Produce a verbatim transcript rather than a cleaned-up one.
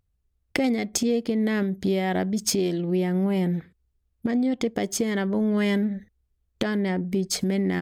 Kenya tye ki nam pyerabicel wiye angwen ma nyuto pacent abongwen tone abic me nam.